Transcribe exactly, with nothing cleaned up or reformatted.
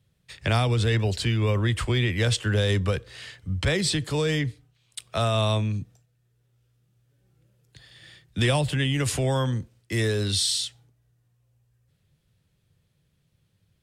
and I was able to uh, retweet it yesterday. But basically, um, the alternate uniform is